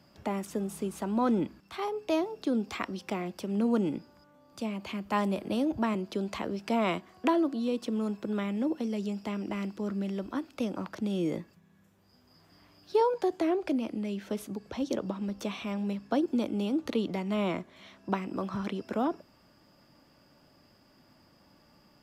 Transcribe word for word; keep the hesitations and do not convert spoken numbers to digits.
ta sân si sám môn tham tiếng chun thạ vi ca chấm nuôn cha tha ta nẹt nén bàn chun thạ vi ca đo lục dây chấm nuôn pân màn nút ai là dân tam đàn por men lom ắt tiếng ở khné Dông tới tám cái nẹt này Facebook page rồi bỏ mà cha hàng mẹ bách nẹt nén tri đà nà bàn bằng họ riệp róp